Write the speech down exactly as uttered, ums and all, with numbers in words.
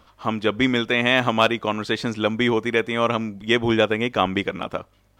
हम जब भी मिलते हैं हमारी कॉन्वर्सेशंस लंबी होती रहती हैं और हम ये भूल जाते हैं कि काम भी करना था.